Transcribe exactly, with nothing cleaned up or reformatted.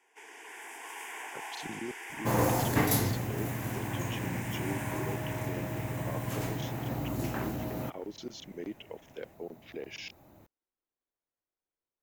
Absolutely. This way, they continue to blackmail are forced to live in houses made of their own flesh.